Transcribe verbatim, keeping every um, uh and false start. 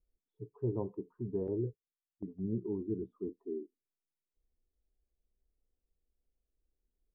Se présenter plus belle qu'il n'eût osé le souhaiter.